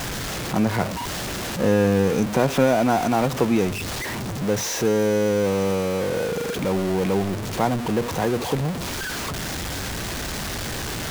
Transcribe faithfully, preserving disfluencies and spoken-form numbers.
عندك حق. آه، انت عارف انا انا علاج طبيعي، بس آه، لو لو فعلا كليه كنت عايز ادخلها